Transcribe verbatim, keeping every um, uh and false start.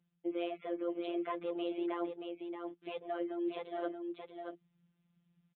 Dễ sử dụng trên các thiết bị di động, viết nội dung chất lượng, chất lượng.